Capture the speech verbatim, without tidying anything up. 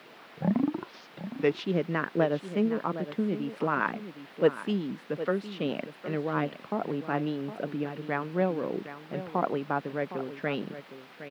that she had not let a single opportunity slide, but seized the first chance and arrived partly by means of the Underground Railroad and partly by the regular train.